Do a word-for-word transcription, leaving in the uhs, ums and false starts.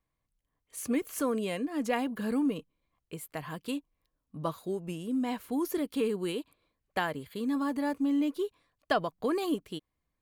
اسمتھسونین عجائب گھروں میں اس طرح کے بخوبی محفوظ رکھے ہوئے تاریخی نوادرات ملنے کی توقع نہیں تھی۔